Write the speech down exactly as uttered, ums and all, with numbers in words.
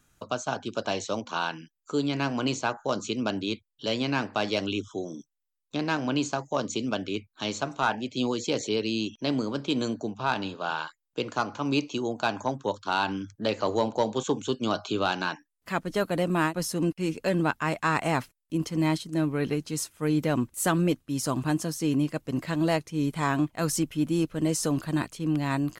ประชาธิปไตยสองฐานคือยะนางมณีสาครศิลป์บัณฑิตและยะนางปายังลีฟุงยะนางมณีสาครศิลป์บัณฑิตให้สัมภาษณ์วิทยุเอเชียเสรีในมื้อวันที่หนึ่งกุมภาพันธ์นี้ว่าเป็นครั้งทำอิฐที่องค์การของพวกทานได้เข้าร่วมกองประชุมสุดยอดที่ว่านั้นข้าพเจ้าก็ได้มาประชุมที่เอิ้นว่า ไอ อาร์ เอฟInternational Religious Freedom Summit ปีสองพันยี่สิบสี่นี้ก็เป็นครั้งแรกที่ทาง แอล ซี พี ดี เพิ่นได้ส่งคณะทีมงาน